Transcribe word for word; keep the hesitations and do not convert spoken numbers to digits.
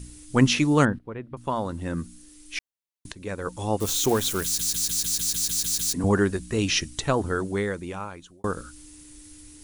When she learned what had befallen him, she called together all the sorceresses in order that they should tell her where the eyes were.